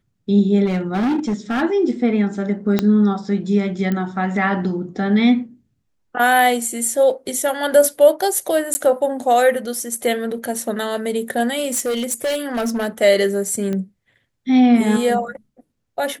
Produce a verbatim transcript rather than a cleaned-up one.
irrelevantes fazem diferença depois no nosso dia a dia na fase adulta, né? Mas isso, isso é uma das poucas coisas que eu concordo do sistema educacional americano, é isso. Eles têm umas matérias assim. É, E eu acho